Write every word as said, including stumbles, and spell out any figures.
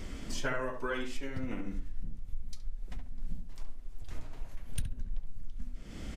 shower operation and